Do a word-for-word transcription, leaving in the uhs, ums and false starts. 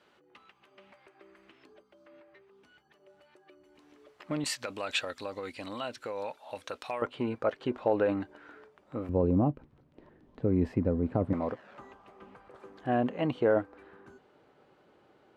When you see the Black Shark logo, you can let go of the power key, but keep holding volume up till you see the recovery mode. And in here,